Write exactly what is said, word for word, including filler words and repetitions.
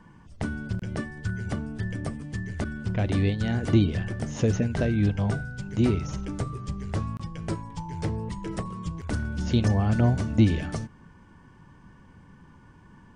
Caribeña Día sesenta y uno diez. Sinuano Día